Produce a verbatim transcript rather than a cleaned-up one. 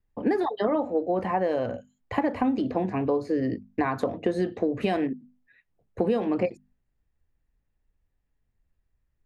那种牛肉火锅，它的它的汤底通常都是哪种？就是普遍普遍我们可以